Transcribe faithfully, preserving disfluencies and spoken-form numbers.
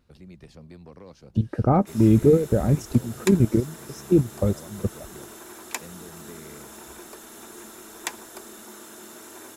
Los límites son bien borrosos. Die Grablege der einstigen Königin ist ebenfalls angefangen.